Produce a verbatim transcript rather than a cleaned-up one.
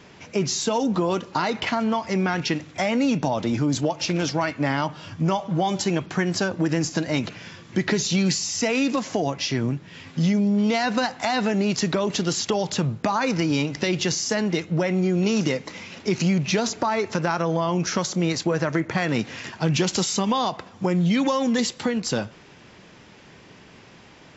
It's so good, I cannot imagine anybody who's watching us right now not wanting a printer with instant ink. Because you save a fortune, you never ever need to go to the store to buy the ink, they just send it when you need it. If you just buy it for that alone, trust me, it's worth every penny. And just to sum up, when you own this printer,